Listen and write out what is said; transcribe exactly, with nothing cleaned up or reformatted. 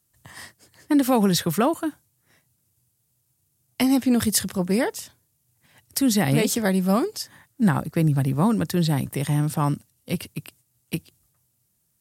En de vogel is gevlogen. En heb je nog iets geprobeerd? Toen zei Weet ik, je waar die woont? Nou, ik weet niet waar die woont, maar toen zei ik tegen hem van... Ik, ik, ik,